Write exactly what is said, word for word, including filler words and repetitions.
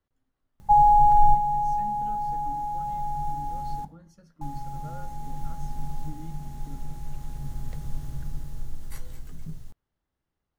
El centro se compone de dos secuencias conservadas de As-Shirih Yuta.